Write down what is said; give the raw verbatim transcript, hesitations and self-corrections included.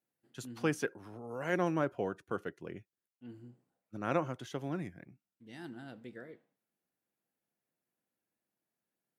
Just Mhm. place it right on my porch perfectly. Mhm. Then I don't have to shovel anything. Yeah, no, that'd be great.